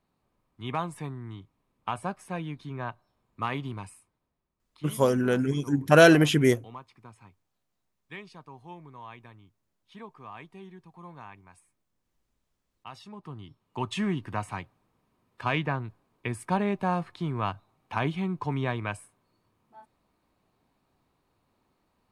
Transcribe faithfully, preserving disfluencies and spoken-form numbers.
にばん線に浅草行きが参ります。الطريقة اللي مشي بيها. お待ちください。電車とホームの間に広く空いているところがあります。足元にご注意ください。階段、エスカレーター付近は大変混み合います。